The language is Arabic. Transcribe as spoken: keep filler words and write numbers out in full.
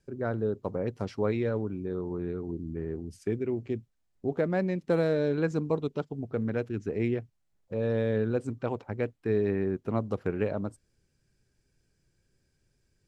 ترجع لطبيعتها شويه وال... وال... وال- والصدر وكده. وكمان انت لازم برضو تاخد مكملات غذائيه. آه لازم تاخد حاجات آه، تنظف الرئه مثلا.